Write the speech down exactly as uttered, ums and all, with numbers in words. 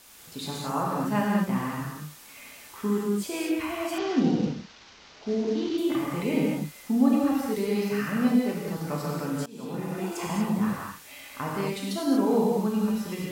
주셔서 감사합니다. 구칠팔삼 님 고일 아들은 부모님 합수를 사 학년 때부터 들어서 그런지 영어를 꽤 잘합니다. 아들 추천으로 부모님 합수를